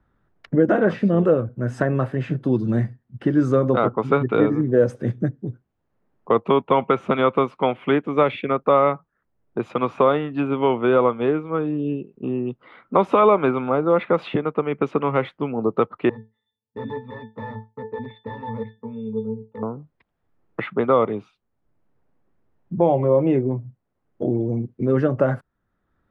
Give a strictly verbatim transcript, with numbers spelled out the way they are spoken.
Na verdade, a China Sim. anda, né, saindo na frente em tudo, né? O que eles andam Ah, para com que eles certeza. investem. Enquanto estão pensando em outros conflitos, a China está pensando só em desenvolver ela mesma e, e não só ela mesma, mas eu acho que a China também pensa no resto do mundo, até porque eles vão estar, eles estão no resto do mundo, né? Então, acho bem da hora isso. Bom, meu amigo, o meu jantar